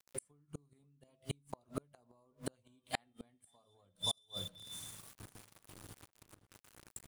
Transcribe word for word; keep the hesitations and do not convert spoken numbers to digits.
grateful to him that he forgot about the heat and went forward. forward.